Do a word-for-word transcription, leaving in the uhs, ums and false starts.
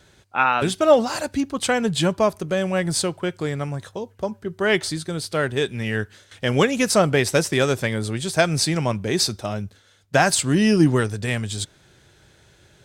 Um, There's been a lot of people trying to jump off the bandwagon so quickly, and I'm like, oh, pump your brakes. He's going to start hitting here. And when he gets on base, that's the other thing, is we just haven't seen him on base a ton. That's really where the damage is.